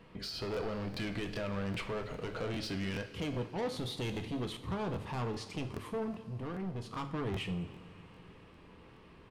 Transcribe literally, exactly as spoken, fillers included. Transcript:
so that when we do get downrange, we're a cohesive unit. Haywood also stated he was proud of how his team performed during this operation.